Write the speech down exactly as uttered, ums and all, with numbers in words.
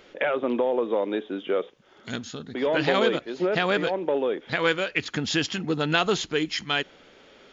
thousand dollars on this is just absolutely beyond but however, belief, isn't it? However, beyond belief. However, it's consistent with another speech made